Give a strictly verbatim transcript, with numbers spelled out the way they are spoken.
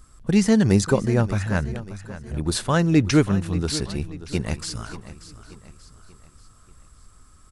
But his enemies got the upper hand, and he was finally driven from the city in exile.